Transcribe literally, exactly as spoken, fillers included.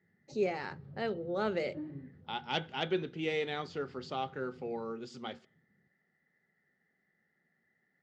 Yeah, I love it. I, I've, I've been the P A announcer for soccer for, this is my